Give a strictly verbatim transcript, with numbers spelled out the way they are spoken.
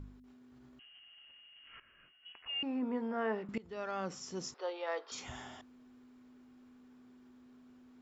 Именно, пидорас состоять.